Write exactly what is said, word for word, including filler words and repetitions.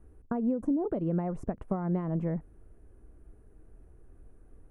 I yield to nobody in my respect for our manager.